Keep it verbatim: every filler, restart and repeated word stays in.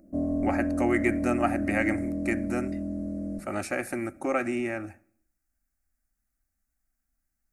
واحد قوي جدا، واحد بيهاجم جدا. فانا شايف ان الكرة دي يالا